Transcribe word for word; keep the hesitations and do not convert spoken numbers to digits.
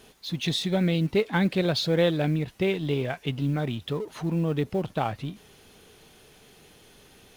Successivamente anche la sorella Mirthé Léa ed il marito furono deportati